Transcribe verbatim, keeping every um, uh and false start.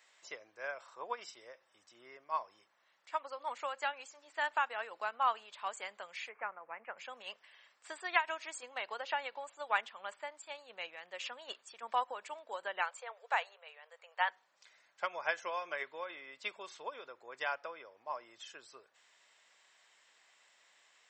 显的核威胁以及贸易。川普总统说将于星期三发表有关贸易、朝鲜等事项的完整声明。此次亚洲之行，美国的商业公司完成了三千亿美元的生意，其中包括中国的两千五百亿美元的订单。川普还说，美国与几乎所有的国家都有贸易赤字。